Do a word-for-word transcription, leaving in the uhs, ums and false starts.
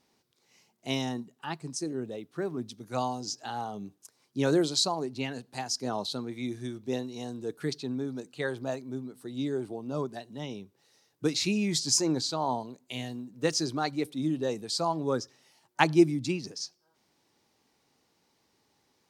And I consider it a privilege because, um, you know, there's a song that Janet Pascal, some of you who've been in the Christian movement, charismatic movement for years will know that name. But she used to sing a song, and this is my gift to you today. The song was, I Give You Jesus.